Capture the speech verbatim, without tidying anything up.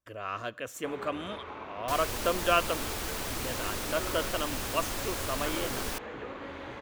ग्राहकस्य मुखम् आरक्तं जातम् यदा तत्र धनं वस्तुसमये न